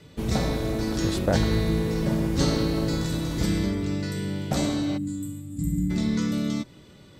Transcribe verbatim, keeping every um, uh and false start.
Respect.